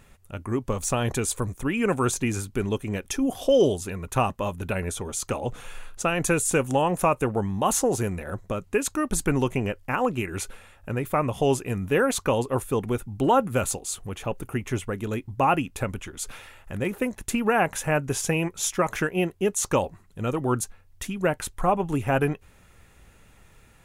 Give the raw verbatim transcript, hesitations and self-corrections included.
A group of scientists from three universities has been looking at two holes in the top of the dinosaur skull. Scientists have long thought there were mussels in there, but this group has been looking at alligators, and they found the holes in their skulls are filled with blood vessels, which help the creatures regulate body temperatures. And they think the T-Rex had the same structure in its skull. In other words, T-Rex probably had an